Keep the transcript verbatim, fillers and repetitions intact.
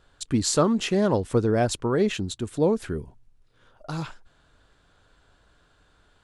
be some channel for their aspirations to flow through. Ah.